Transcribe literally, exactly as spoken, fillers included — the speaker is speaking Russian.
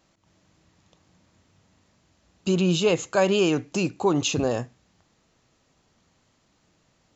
переезжай в корею ты конченная